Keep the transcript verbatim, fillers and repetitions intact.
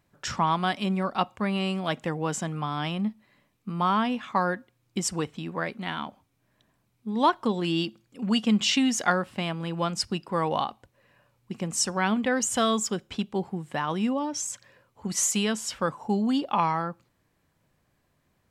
trauma in your upbringing like there was in mine, my heart is with you right now. Luckily, we can choose our family once we grow up. We can surround ourselves with people who value us, who see us for who we are,